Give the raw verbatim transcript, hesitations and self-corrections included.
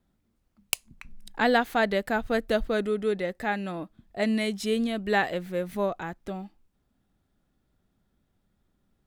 Alafa ɖeka ƒe teƒeɖoɖo ɖeka nɔ enedzie nye blaeve vɔ atɔ̃.